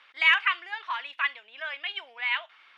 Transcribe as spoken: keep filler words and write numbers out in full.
แล้วทำเรื่องขอรีฟันเดี๋ยวนี้เลยไม่อยู่แล้ว